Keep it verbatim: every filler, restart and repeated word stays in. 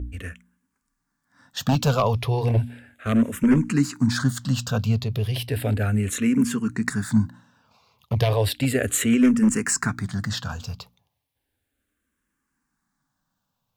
Spätere Autoren haben auf mündlich und schriftlich tradierte Berichte von Daniels Leben zurückgegriffen und daraus diese erzählenden sechs Kapitel gestaltet.